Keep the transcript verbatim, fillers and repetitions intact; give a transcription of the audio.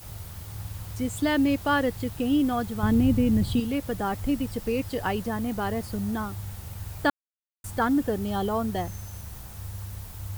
जिसलै में भारत च केईं नौजवानें दे नशीले पदार्थें दी चपेट च आई जाने बारै सुननां तां सटन्न करने आह्‌ला होंदा ऐ।